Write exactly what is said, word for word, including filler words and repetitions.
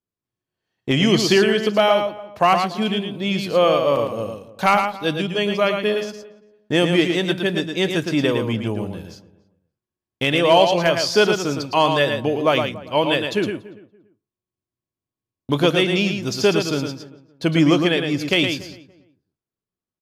If you were serious about prosecuting these uh, uh, cops that do things like this, there would be an independent entity that would be doing this. And they will also have citizens on that board, like on that too. Because they need the citizens to be looking at these cases.